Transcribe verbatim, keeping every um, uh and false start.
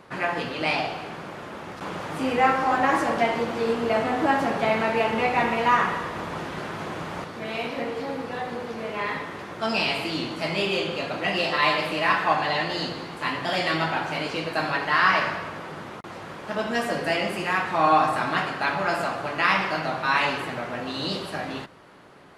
เราเห็นนี่แหละสีละครน่าสนใจจริงๆแล้วเพื่อนๆสนใจมาเรียนด้วยกันไหมล่ะแม่เธอช่างยอดจริงๆเลยนะก็แง่สิฉันได้เรียนเกี่ยวกับเรื่อง เอ ไอ และซีราคอมมาแล้วนี่ฉันก็เลยนำมาปรับใช้ในชีวิตประจำวันได้ถ้าเพื่อนๆสนใจเรื่องซีราคอสามารถติดตามพวกเราสองคนได้ในตอนต่อไปสำหรับวันนี้สวัสดี